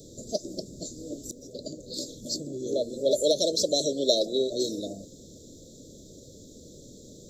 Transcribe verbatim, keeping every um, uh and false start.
Wala, wala ka naman sa bahay niyo lagi. Ayun lang.